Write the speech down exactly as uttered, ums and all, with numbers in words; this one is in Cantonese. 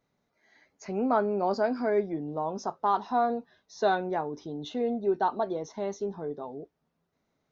請問我想去元朗十八鄉上油田村要搭乜嘢車先去到